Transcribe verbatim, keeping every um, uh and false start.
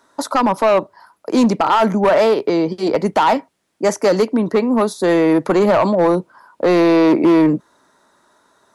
også kommer for egentlig bare at lure af, øh, hey, er det dig? Jeg skal lægge mine penge hos øh, på det her område. Øh, øh,